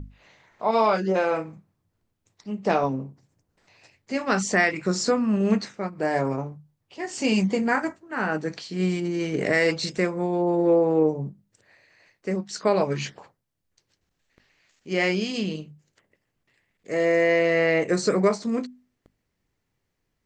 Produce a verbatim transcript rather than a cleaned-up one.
Olha, então, tem uma série que eu sou muito fã dela, que assim, tem nada com nada, que é de terror, terror psicológico. E aí, é, eu, sou- eu gosto muito